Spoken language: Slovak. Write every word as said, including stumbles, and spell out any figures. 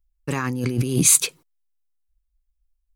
bránili výjsť.